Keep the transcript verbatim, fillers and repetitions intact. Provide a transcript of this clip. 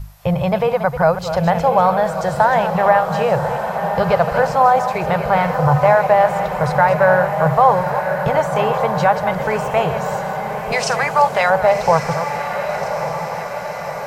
An innovative approach to mental wellness designed around you. You'll get a personalized treatment plan from a therapist, prescriber, or both in a safe and judgment-free space. Your cerebral therapist or